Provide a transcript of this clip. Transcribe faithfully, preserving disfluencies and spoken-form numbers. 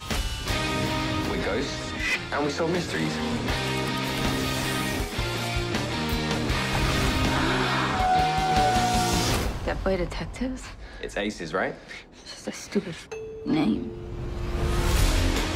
We ghost, and we solve mysteries. Dead Boy Detectives? It's Aces, right? It's just a stupid name.